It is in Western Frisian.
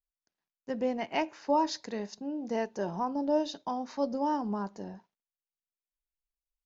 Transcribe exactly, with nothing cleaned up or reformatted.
Der binne ek foarskriften dêr't de hannelers oan foldwaan moatte.